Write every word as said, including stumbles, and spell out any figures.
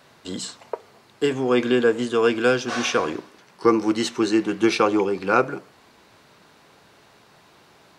vis et vous réglez la vis de réglage du chariot. Comme vous disposez de deux chariots réglables,